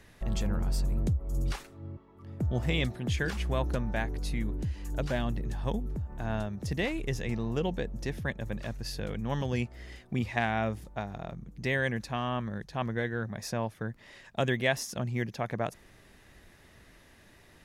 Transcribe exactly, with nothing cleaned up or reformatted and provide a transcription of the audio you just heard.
and generosity. Well, hey, Imprint Church, welcome back to Abound in Hope. Um, today is a little bit different of an episode. Normally, we have uh, Darren or Tom or Tom McGregor or myself or other guests on here to talk about